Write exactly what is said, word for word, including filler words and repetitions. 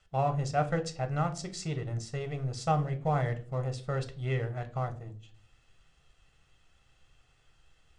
All his efforts had not succeeded in saving the sum required for his first year at Carthage.